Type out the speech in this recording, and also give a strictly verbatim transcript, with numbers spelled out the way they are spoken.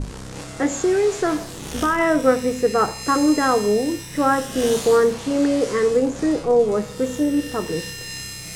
A series of biographies about Tang Da-Wu, Chua Chi Guan Jimmy, and Winston Oh was recently published.